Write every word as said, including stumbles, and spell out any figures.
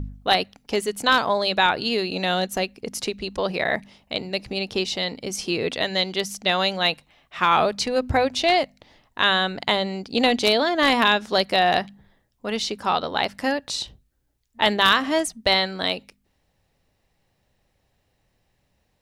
Like, because it's not only about you, you know, it's like it's two people here and the communication is huge. And then just knowing like how to approach it. Um, and, you know, Jayla and I have like a, what is she called? A life coach. And that has been like